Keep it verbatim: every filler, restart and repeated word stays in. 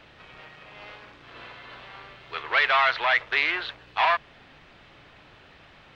With radars like these, our